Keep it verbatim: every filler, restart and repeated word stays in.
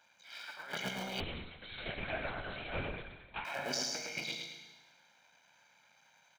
Originally, the stage